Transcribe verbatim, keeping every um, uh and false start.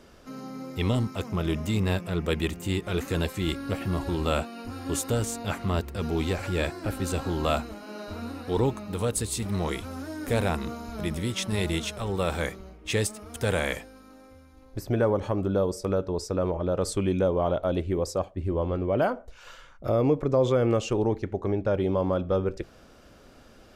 Imam Akmaluddin al-Babirti al-Hanafi rahimahullah, Устаз Ахмад Абу Яхья хафизахуллах. Урок двадцать седьмой. Коран. Предвечная речь Аллаха. Часть вторая. Бисмилля, вальхамдулилля, вассаляту вассаляму аля расулилля, ва аля алихи ва сахбихи ва ман валя. Мы продолжаем наши уроки по комментарию имама Аль-Бабирти.